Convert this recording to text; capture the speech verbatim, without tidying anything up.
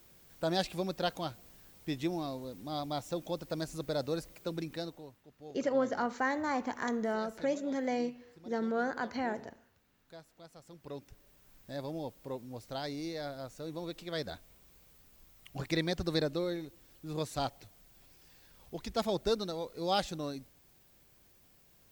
Também acho que vamos entrar com a... pedir uma, uma, uma ação contra também essas operadoras que estão brincando com, com o povo. It was a fine night and uh, presently the moon appeared. Com essa, com essa ação pronta. É, vamos pro, mostrar aí a ação e vamos ver o que, que vai dar. O requerimento do vereador Luiz Rossato. O que está faltando, eu acho, no,